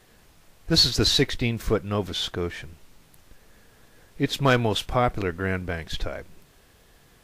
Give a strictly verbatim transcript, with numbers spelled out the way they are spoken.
This is the sixteen foot Nova Scotian. It's my most popular Grand Banks type.